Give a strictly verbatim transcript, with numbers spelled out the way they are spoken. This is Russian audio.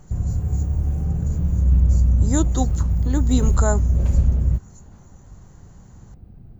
ютуб любимка